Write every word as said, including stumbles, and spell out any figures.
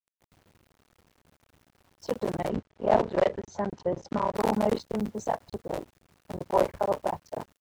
Suddenly, the elder at the centre smiled almost imperceptibly, and the boy felt better.